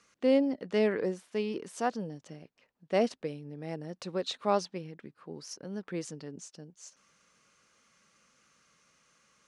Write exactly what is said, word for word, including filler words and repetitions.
Then there is the sudden attack, that being the manner to which Crosby had recourse in the present instance.